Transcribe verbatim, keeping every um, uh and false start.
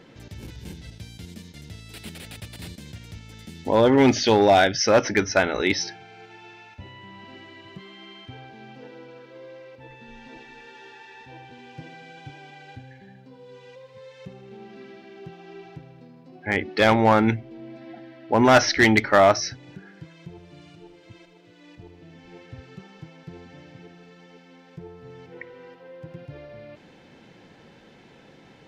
Well, everyone's still alive, so that's a good sign at least. Alright, down one. One last screen to cross.